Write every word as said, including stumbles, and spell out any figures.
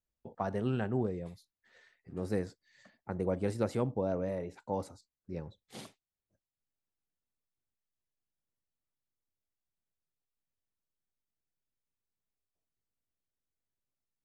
para tenerlo en la nube, digamos. Entonces, ante cualquier situación, poder ver esas cosas, digamos.